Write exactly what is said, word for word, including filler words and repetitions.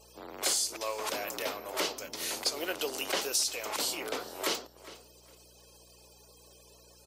slow that down a little bit. So I'm going to delete this down here.